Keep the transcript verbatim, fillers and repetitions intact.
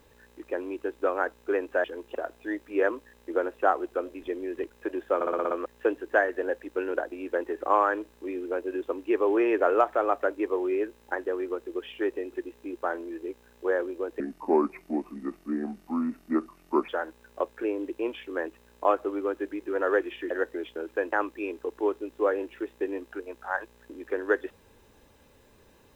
You can meet us down at Glenside at three p.m. We're going to start with some D J music to do some um, sensitize and let people know that the event is on. We're going to do some giveaways, a lot and lot of giveaways, and then we're going to go straight into the steel pan music, where we're going to encourage persons to embrace the expression of playing the instrument. Also, we're going to be doing a registration recreational campaign for persons who are interested in playing pan. You can register